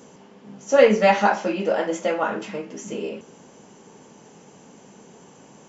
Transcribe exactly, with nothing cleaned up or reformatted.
so it's very hard for you to understand what I'm trying to say